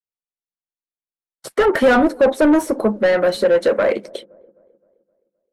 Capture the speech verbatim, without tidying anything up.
Cidden kıyamet kopsa nasıl kopmaya başlar acaba ilk?